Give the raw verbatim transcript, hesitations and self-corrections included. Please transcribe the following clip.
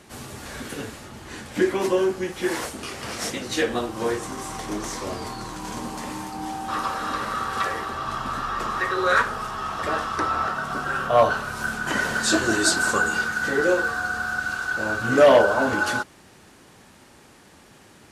Ficou louco, mentira. In chipmunk voices. It was fun. Take a look. Oh. Somebody isn't funny. Turtle? Uh, no, I don't need to.